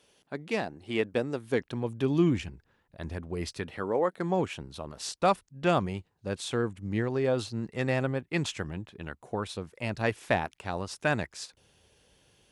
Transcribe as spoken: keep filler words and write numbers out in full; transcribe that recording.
Again, he had been the victim of delusion and had wasted heroic emotions on a stuffed dummy that served merely as an inanimate instrument in a course of anti-fat calisthenics.